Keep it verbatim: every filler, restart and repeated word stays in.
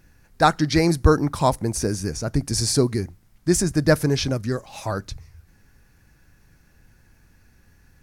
Doctor James Burton Kaufman says this. I think this is so good. This is the definition of your heart.